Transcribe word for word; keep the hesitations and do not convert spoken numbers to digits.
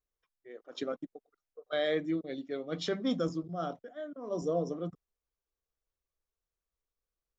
che faceva tipo questo medium e gli chiedevo, ma c'è vita su Marte? Eh, non lo so, soprattutto